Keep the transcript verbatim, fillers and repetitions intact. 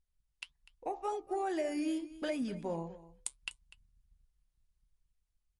Woƒe ŋkuwo le ɣi kple yibɔ.